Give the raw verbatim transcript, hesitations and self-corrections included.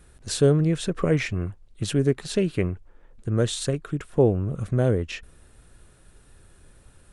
The ceremony of separation is with the Kosekin the most sacred form of marriage.